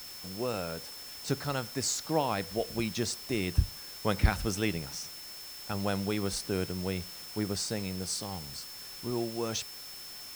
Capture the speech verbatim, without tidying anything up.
word to kind of describe what we just did when Kath was leading us and when we were stood and we, we were singing the songs. We were worshiping.